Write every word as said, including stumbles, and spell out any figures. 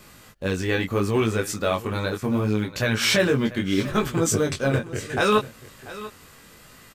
äh, sich an die Konsole setzen darf und dann einfach mal so eine kleine Schelle mitgegeben. so eine kleine, also, also